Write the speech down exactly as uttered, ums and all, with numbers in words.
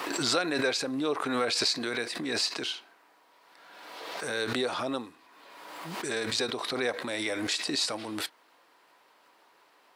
zannedersem New York Üniversitesi'nde öğretim üyesidir. Ee, bir hanım e, bize doktora yapmaya gelmişti İstanbul Müftü.